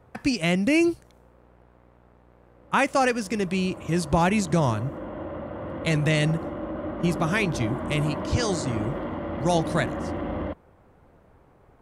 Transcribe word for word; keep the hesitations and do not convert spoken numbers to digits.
Happy ending? I thought it was going to be his body's gone, and then he's behind you, and he kills you. Roll credits.